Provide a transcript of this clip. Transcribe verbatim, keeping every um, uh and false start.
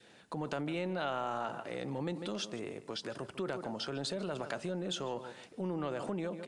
como también uh, en momentos de, pues, de ruptura, como suelen ser las vacaciones o un uno de junio.